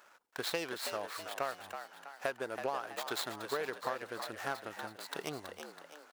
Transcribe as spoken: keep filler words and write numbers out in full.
to save itself from starving, had been obliged to send the greater part of its inhabitants to England,